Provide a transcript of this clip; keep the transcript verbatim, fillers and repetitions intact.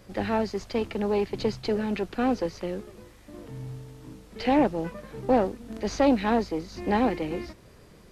The house is taken away for just two hundred pounds or so. Terrible. Well, the same houses nowadays.